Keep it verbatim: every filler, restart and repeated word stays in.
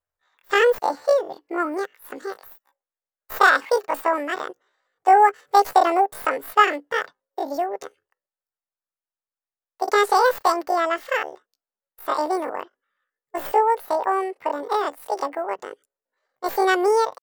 Fanns det hur många som helst. Särskilt på sommaren. Då växte de upp som svampar ur jorden. Det kanske är stängt i alla fall, sa Elinor och såg sig om på den ödsliga gården med sina mer